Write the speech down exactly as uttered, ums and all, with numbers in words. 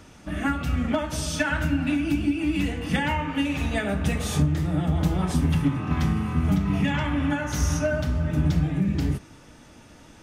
How much I need, count me an addiction. Count myself.